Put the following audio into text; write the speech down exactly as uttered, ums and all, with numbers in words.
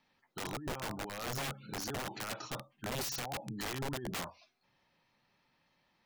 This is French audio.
Rue Arboise, zéro quatre, huit cents Gréoux-les-Bains